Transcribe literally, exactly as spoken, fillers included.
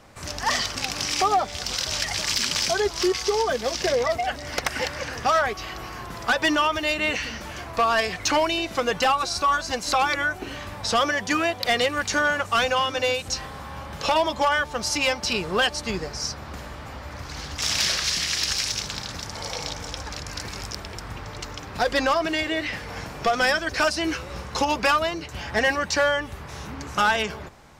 Oh, oh, they keep going. Okay, okay. All right. I've been nominated by Tony from the Dallas Stars Insider, so I'm going to do it, and in return, I nominate Paul McGuire from C M T. Let's do this. I've been nominated by my other cousin, Cole Belland, and in return, I